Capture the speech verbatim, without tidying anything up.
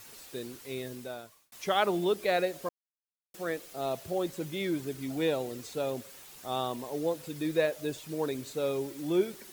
and, and uh, try to look at it from different uh, points of views, if you will. And so um, I want to do that this morning. So Luke